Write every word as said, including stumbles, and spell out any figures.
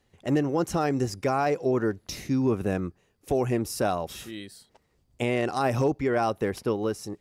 And then one time, this guy ordered two of them for himself. Jeez. And I hope you're out there still listen,